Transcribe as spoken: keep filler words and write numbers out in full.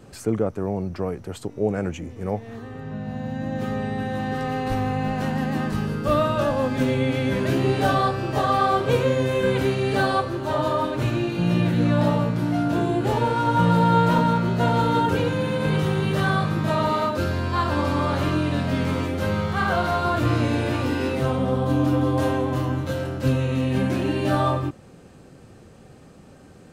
Still got their own drive, their own energy, you know.